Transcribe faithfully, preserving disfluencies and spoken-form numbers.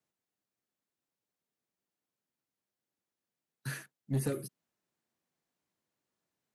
Mais ça,